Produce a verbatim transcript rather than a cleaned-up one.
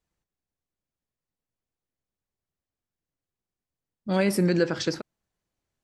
Oui, c'est mieux de le faire chez soi.